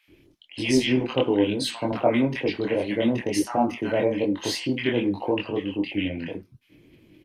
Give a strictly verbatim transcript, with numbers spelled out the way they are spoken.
Gli sviluppatori sono talmente geograficamente distanti da rendere impossibile l'incontro di tutti i membri.